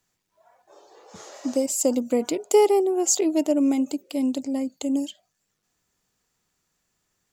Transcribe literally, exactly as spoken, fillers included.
They celebrated their anniversary with a romantic candlelight dinner.